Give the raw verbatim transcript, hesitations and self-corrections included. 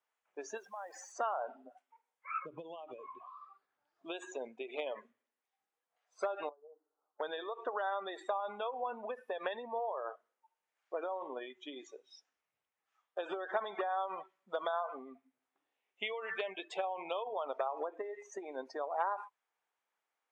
This is my Son, the Beloved. Listen to him. Suddenly, when they looked around, they saw no one with them anymore, but only Jesus. As they were coming down the mountain, he ordered them to tell no one about what they had seen until after